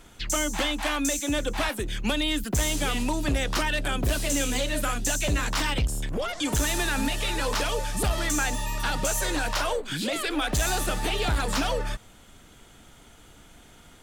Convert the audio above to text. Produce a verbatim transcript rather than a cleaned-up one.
Firm bank, I'm making a deposit. Money is the thing, I'm moving that product. I'm ducking them haters, I'm ducking narcotics. What? You claiming I'm making no dough? So in my I bustin' her throat. Mason Margiela, so pay your house, no.